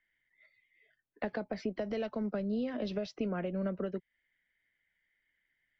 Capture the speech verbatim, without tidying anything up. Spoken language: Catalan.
La capacitat de la companyia es va estimar en una producció